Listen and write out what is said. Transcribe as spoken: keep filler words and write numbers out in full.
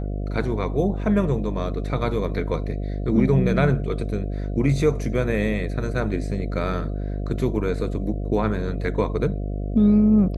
가지고 가고 한 명 정도만 더 차 가지고 가면 될 것 같아. 우리 동네 나는 어쨌든 우리 지역 주변에 사는 사람들이 있으니까 그쪽으로 해서 좀 묻고 하면 될 것 같거든. 음,